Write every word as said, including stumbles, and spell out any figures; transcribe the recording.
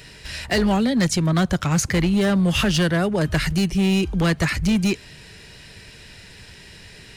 المعلنة مناطق عسكرية محجرة وتحديد وتحديد